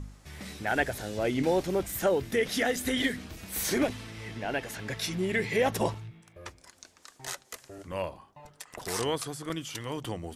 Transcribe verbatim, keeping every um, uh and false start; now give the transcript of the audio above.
ナナカさんは妹の草を溺愛している。つまりナナカさんが気に入る部屋とは。なあ、これはさすがに違うと思う。